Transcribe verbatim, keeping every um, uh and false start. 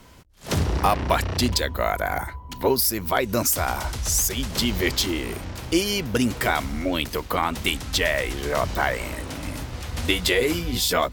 A partir de agora, você vai dançar, se divertir e brincar muito com D J J M. D J J